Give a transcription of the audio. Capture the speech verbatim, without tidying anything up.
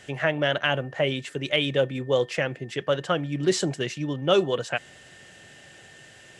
Hangman Adam Page for the A E W World Championship. By the time you listen to this, you will know what has happened.